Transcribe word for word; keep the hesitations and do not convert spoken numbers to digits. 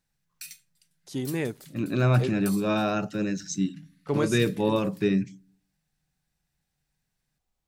Kinect. En, en la máquina El- yo jugaba harto en eso, sí. ¿Cómo Juegos de es? deporte.